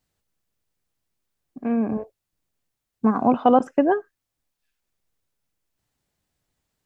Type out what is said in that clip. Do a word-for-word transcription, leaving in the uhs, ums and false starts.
م- م. معقول خلاص كده؟